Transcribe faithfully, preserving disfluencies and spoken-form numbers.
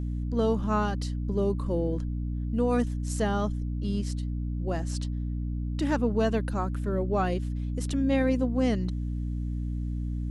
blow hot, blow cold, north, south, east, west. To have a weathercock for a wife is to marry the wind.